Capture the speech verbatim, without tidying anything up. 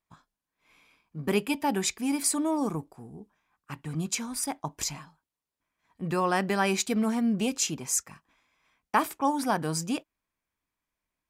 Brigita do škvíry vsunul ruku a do něčeho se opřel. Dole byla ještě mnohem větší deska. Ta vklouzla do zdi